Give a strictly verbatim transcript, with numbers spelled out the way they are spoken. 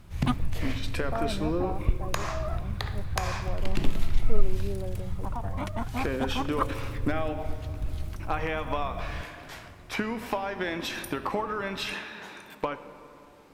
Just tap this a little. Okay, that should do it. Now, I have uh, two five inch, they're quarter inch by